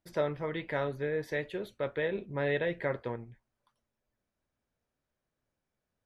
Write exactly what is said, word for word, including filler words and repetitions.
Estaban fabricados de desechos, papel, madera y cartón.